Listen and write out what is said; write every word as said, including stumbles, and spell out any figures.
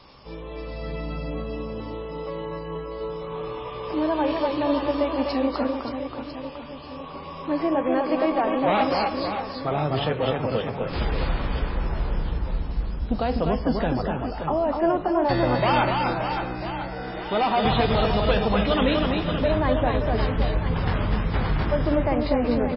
तुम्हाला वाईट वाटल्यानंतर एक विचारू करू का? माझे लग्नातले काही दागिने मला हा विषय परत नको. तू काय समजतेस काय मला? अहो असं नव्हतं म्हणायचं. मला हा विषय परत नको असं म्हणतो ना मी. नाही चालत पण तुम्ही टेन्शन घेऊ नका.